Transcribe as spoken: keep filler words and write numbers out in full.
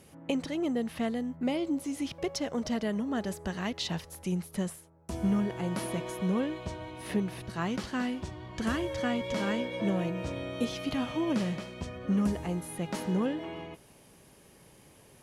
In dringenden Fällen melden Sie sich bitte unter der Nummer des Bereitschaftsdienstes null eins sechs null fünf drei drei drei drei drei neun. Ich wiederhole null eins sechs null